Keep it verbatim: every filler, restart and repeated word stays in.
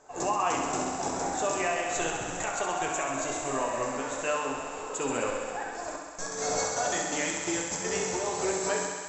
Wide. So yeah, it's a catalogue of chances for Rotherham, but still two nil. And in the eightieth minute, Will Grimsby